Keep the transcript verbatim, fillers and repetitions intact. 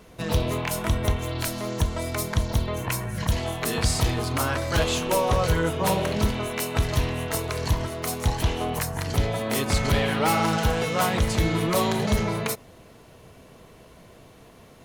This is my freshwater home. It's where I like to roam.